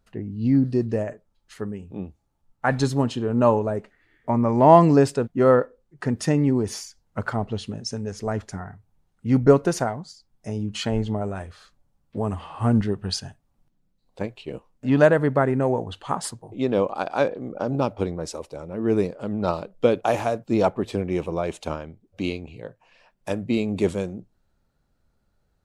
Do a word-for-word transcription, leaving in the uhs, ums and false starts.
You did that for me. Mm. I just want you to know, like, on the long list of your continuous accomplishments in this lifetime, you built this house and you changed my life one hundred percent. Thank you. You let everybody know what was possible. You know, I, I, I'm not putting myself down. I really, I'm not. But I had the opportunity of a lifetime being here and being given